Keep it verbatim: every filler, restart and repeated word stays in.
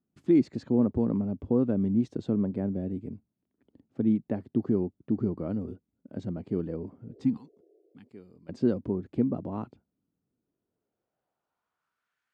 flest kan skrive under på, når man har prøvet at være minister, så vil man gerne være det igen. Fordi der, du, kan jo, du kan jo gøre noget. Altså man kan jo lave ting. Man, kan jo, man sidder jo på et kæmpe apparat.